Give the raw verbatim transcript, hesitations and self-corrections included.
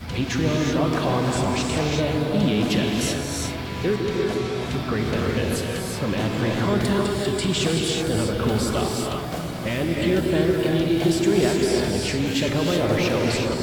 Patreon.com slash CanadaEHX. They're with great benefits, from ad-free content to t-shirts and other cool stuff. And if you're a fan of Canadian History X, make sure you check out my other shows.